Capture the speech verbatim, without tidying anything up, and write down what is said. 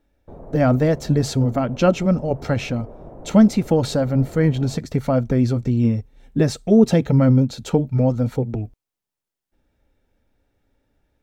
They are there to listen without judgment or pressure, twenty-four seven, three hundred sixty-five days of the year. Let's all take a moment to talk more than football.